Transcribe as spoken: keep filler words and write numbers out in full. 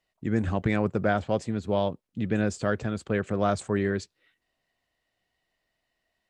You've been helping out with the basketball team as well. You've been a star tennis player for the last four years.